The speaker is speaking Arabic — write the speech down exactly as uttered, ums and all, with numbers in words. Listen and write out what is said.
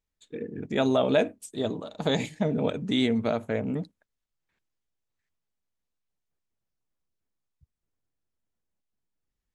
يلا يا ولاد يلا فاهم، نوديهم بقى فاهمني.